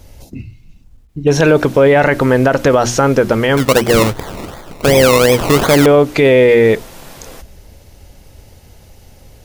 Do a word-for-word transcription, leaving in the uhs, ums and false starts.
Y eso es lo que podría recomendarte bastante también, porque eh, fíjalo que